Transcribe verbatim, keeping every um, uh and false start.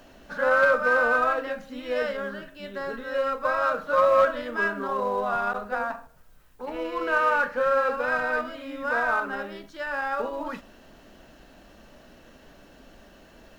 Алексею закита хлеба, соли, много. У нашего Ивановича